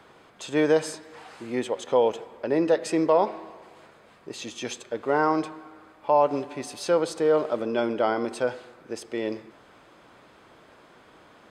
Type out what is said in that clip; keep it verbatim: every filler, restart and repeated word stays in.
To do this, we use what's called an indexing bar. This is just a ground, hardened piece of silver steel of a known diameter, this being